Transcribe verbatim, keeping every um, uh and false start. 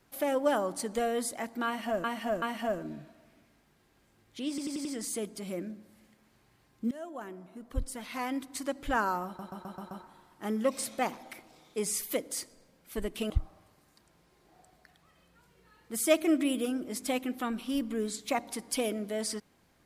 Farewell to those at my home, my home, my home. Jesus said to him, no one who puts a hand to the plough and looks back is fit for the kingdom. The second reading is taken from Hebrews chapter ten, verses